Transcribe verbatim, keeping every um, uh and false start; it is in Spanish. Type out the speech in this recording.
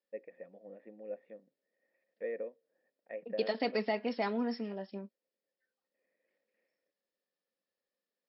de que seamos una simulación, pero ahí está. ¿Qué te hace pensar que seamos una simulación?